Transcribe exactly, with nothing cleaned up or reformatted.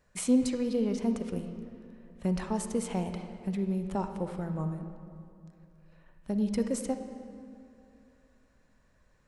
He seemed to read it attentively, then tossed his head and remained thoughtful for a moment. Then he took a step